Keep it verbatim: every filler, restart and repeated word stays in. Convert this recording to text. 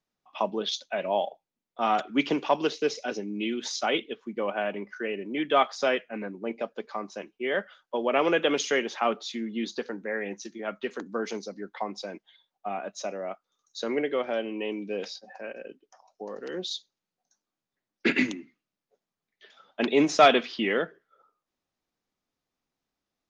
published at all. Uh, we can publish this as a new site if we go ahead and create a new doc site and then link up the content here. But what I want to demonstrate is how to use different variants if you have different versions of your content, uh, et cetera. So I'm going to go ahead and name this headquarters. And inside of here,